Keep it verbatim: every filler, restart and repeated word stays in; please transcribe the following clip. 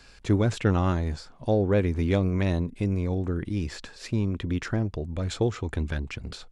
To Western eyes, already the young men in the older East seemed to be trampled by social conventions.